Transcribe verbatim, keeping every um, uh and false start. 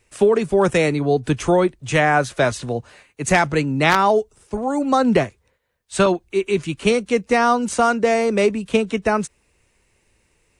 forty-fourth Annual Detroit Jazz Festival. It's happening now through Monday. So if you can't get down Sunday, maybe you can't get down